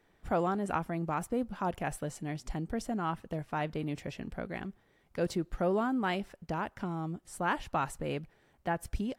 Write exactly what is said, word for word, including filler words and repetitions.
Prolon is offering Boss Babe podcast listeners ten percent off their five-day nutrition program. Go to prolonlife.com slash bossbabe. That's P